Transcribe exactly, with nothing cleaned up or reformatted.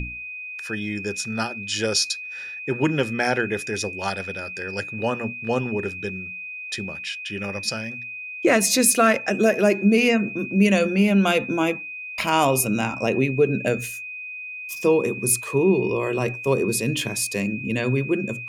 for you that's not just, it wouldn't have mattered if there's a lot of it out there. Like one one would have been too much. Do you know what I'm saying? Yeah, it's just like like like me and you know me and my my pals and that, like we wouldn't have thought it was cool or like thought it was interesting. You know, we wouldn't have